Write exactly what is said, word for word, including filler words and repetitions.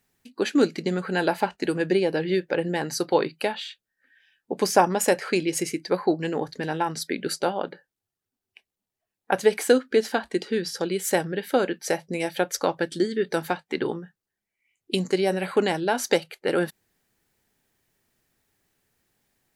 Flickors multidimensionella fattigdom är bredare och djupare än mäns och pojkars. Och på samma sätt skiljer sig situationen åt mellan landsbygd och stad. Att växa upp i ett fattigt hushåll ger sämre förutsättningar för att skapa ett liv utan fattigdom. Intergenerationella aspekter och en